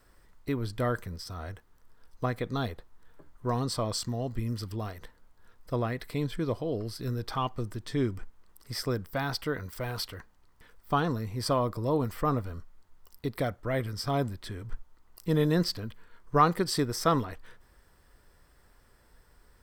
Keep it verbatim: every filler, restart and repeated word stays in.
It was dark inside. Like at night, Ron saw small beams of light. The light came through the holes in the top of the tube. He slid faster and faster. Finally, he saw a glow in front of him. It got bright inside the tube. In an instant, Ron could see the sunlight.